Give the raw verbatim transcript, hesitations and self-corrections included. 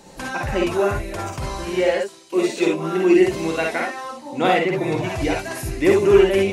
akaigua yes ucio ni mwire timutaka no ende kumuhikia riu nduri